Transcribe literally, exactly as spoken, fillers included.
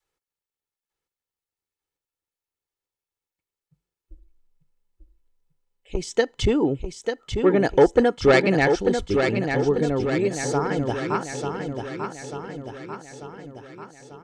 Okay, step two. Okay, step two. We're gonna okay, open up Dragon Naturally Speaking, and we're gonna reassign the hot sign, the hot sign, the hot sign, the hot sign, the hot sign.